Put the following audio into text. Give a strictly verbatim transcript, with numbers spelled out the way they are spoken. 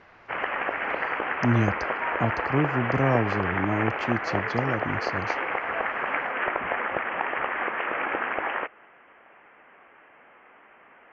нет открой в браузере научиться делать массаж